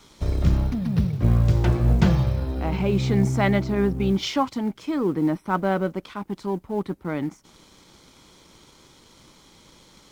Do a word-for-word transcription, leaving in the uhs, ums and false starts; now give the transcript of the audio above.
A Haitian senator has been shot and killed in a suburb of the capital, Port-au-Prince.